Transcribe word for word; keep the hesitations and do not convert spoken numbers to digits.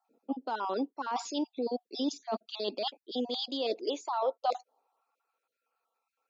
Compound passing loop is located immediately south of